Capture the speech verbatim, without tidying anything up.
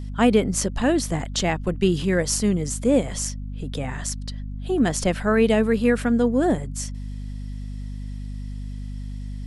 "I didn't suppose that chap would be here as soon as this," he gasped. "He must have hurried over here from the woods."